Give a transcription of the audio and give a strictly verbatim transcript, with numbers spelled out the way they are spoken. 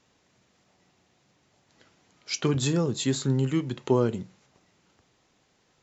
что делать если не любит парень